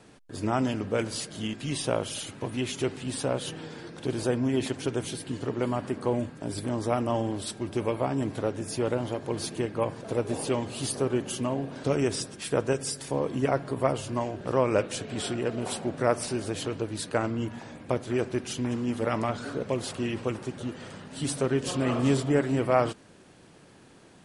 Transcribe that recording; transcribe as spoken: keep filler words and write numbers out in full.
Znany lubelski pisarz, powieściopisarz, który zajmuje się przede wszystkim problematyką związaną z kultywowaniem tradycji oręża polskiego, tradycją historyczną. To jest świadectwo, jak ważną rolę przypisujemy współpracy ze środowiskami patriotycznymi w ramach polskiej polityki historycznej, niezmiernie ważnej.